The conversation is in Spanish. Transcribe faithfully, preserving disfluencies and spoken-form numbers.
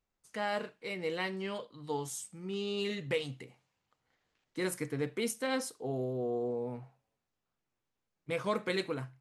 Oscar en el año dos mil veinte. ¿Quieres que te dé pistas o mejor película?